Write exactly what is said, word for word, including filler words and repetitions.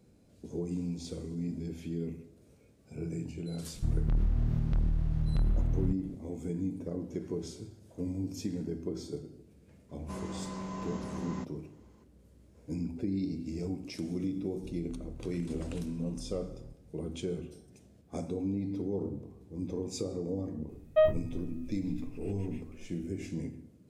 Wohin s'arruide fier legge l'aspre. Apoi au venit alte păsări, o mulțime de păsări. Au fost tot vulturi. Întâi i-au ciugulit ochii, apoi l-au înălțat la cer. A domnit orb într-o țară oarbă, într-un timp orb și veșnic.